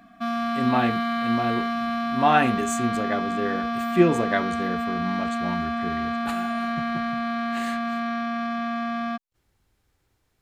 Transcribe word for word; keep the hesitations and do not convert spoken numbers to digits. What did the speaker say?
in my in my mind, it seems like I was there. It feels like I was there for a much longer period.